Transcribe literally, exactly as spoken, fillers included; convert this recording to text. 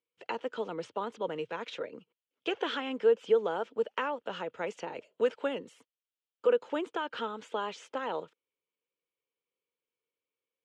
ethical and responsible manufacturing. Get the high-end goods you'll love without the high price tag with Quince. Go to quince dot com slash style